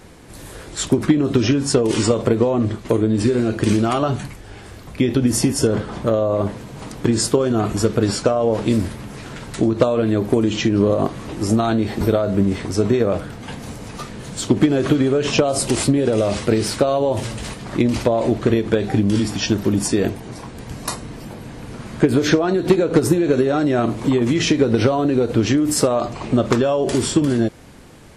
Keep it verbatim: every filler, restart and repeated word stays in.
skupino tožilcev za pregon organiziranega kriminala, ki je tudi sicer uh, pristojna za preiskavo in ugotavljanje okoliščin v znanih gradbenih zadevah. Skupina je tudi ves čas usmerjala preiskavo in pa ukrepe kriminalistične policije. K izvrševanju tega kaznivega dejanja je višjega državnega tožilca napeljal osumljene